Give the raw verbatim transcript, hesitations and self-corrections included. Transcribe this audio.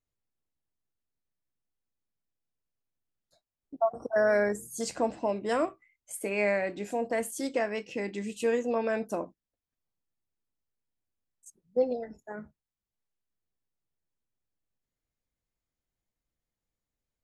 Euh, si je comprends bien, c'est euh, du fantastique avec euh, du futurisme en même temps. Génial, ça.